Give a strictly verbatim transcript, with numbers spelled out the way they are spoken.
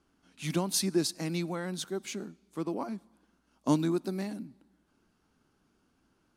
You don't see this anywhere in Scripture for the wife, only with the man.